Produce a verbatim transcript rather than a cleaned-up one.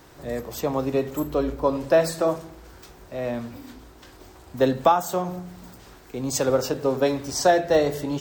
eh, possiamo dire tutto il contesto eh, del passo che inizia al versetto ventisette e finisce